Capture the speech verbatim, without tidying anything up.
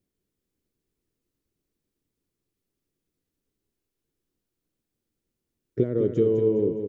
Claro, yo